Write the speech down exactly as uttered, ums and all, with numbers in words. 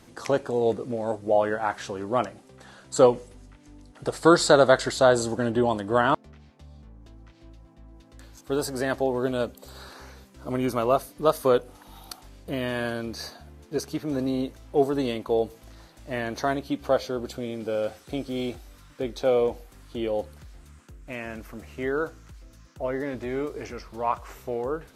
click a little bit more while you're actually running. So the first set of exercises we're going to do on the ground. For this example, we're going to, I'm going to use my left, left foot and just keeping the knee over the ankle and trying to keep pressure between the pinky, big toe, heel. And from here, all you're going to do is just rock forward